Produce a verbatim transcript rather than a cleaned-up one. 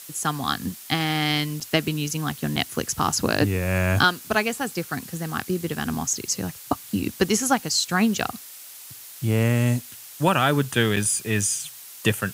with someone and they've been using like your Netflix password. Yeah. Um, but I guess that's different because there might be a bit of animosity. So you're like, fuck you. But this is like a stranger. Yeah. What I would do is is different.